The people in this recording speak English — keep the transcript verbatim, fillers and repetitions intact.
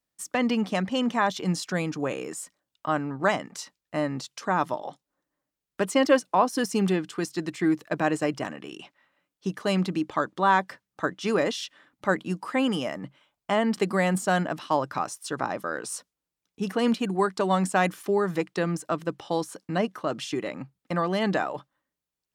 spending campaign cash in strange ways, on rent and travel. But Santos also seemed to have twisted the truth about his identity. He claimed to be part Black, part Jewish, part Ukrainian, and the grandson of Holocaust survivors. He claimed he'd worked alongside four victims of the Pulse nightclub shooting in Orlando.